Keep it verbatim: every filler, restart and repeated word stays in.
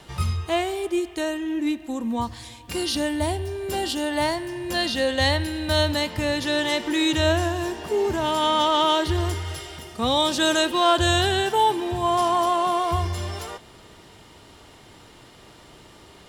Et dites-lui pour moi que je l'aime, je l'aime, je l'aime, mais que je n'ai plus de courage quand je le vois devant moi.